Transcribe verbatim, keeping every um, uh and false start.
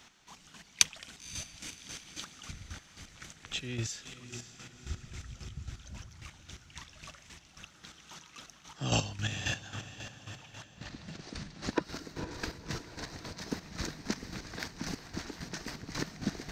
Jeez. Oh man.